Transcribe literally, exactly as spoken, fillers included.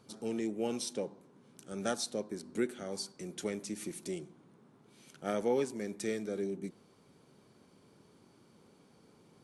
Only one stop, and that stop is Brick House in twenty fifteen. I have always maintained that it will be